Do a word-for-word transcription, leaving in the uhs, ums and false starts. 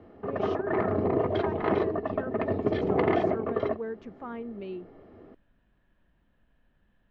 Be sure you're effective and careful to tell the servant where to find me.